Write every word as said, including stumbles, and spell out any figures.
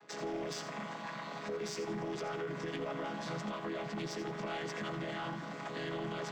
Force, thirty-seven bulls, one hundred thirty-one runs, just not reacting, a single player's come down, and almost